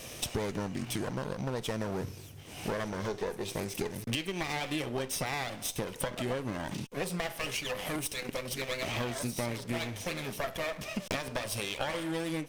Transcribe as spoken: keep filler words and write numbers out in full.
spread gonna be too. I'm gonna, I'm gonna let y'all know what, what I'm gonna hook up this Thanksgiving. Give me my idea of what sides to fuck you over on. This is my first year hosting Thanksgiving. Hosting Thanksgiving. Cleaning the fuck up. I was about to say, are you really gonna